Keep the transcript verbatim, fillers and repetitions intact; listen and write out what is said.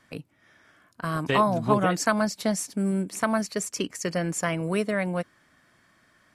Um, that, oh, hold on. That... Someone's just someone's just texted in saying weathering with